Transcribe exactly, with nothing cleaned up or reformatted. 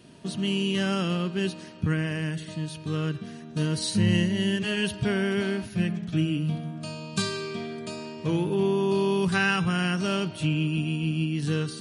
me of his precious blood, the sinner's perfect plea. Oh, how I love Jesus.